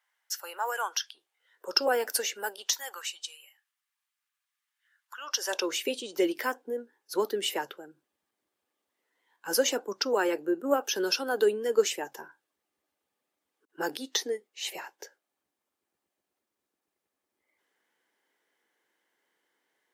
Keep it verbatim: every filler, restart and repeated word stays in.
swoje małe rączki. Poczuła, jak coś magicznego się dzieje. Klucz zaczął świecić delikatnym, złotym światłem. A Zosia poczuła, jakby była przenoszona do innego świata. Magiczny świat.